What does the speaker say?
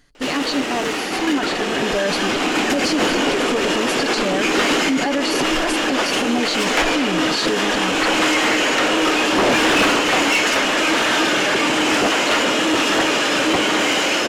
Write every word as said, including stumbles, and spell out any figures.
The action added so much to her embarrassment that she kicked her foot against a chair and uttered a suppressed exclamation of pain as she went out.